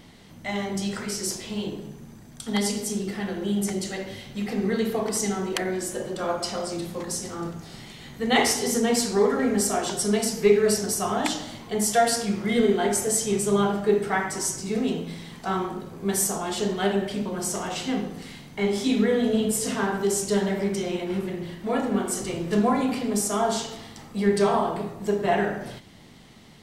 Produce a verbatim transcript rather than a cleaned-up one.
and decreases pain. And as you can see, he kind of leans into it. You can really focus in on the areas that the dog tells you to focus in on. The next is a nice rotary massage. It's a nice vigorous massage, and Starsky really likes this. He has a lot of good practice doing um, massage and letting people massage him. And he really needs to have this done every day, and even more than once a day. The more you can massage your dog, the better.